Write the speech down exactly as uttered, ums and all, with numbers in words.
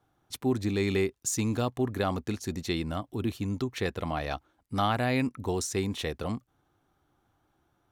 ജാജ്പൂർ ജില്ലയിലെ സിംഗാപൂർ ഗ്രാമത്തിൽ സ്ഥിതി ചെയ്യുന്ന ഒരു ഹിന്ദു ക്ഷേത്രമായ നാരായൺ ഗോസെയ്ൻ ക്ഷേത്രം